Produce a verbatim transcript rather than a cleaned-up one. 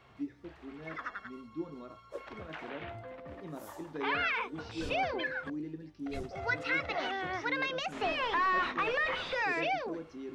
بحكومات من دون ورق، كما مثلا الإمارات، البيع والشراء، تحويل الملكية والسفر. What's happening? What am I missing? Uh, I'm not sure.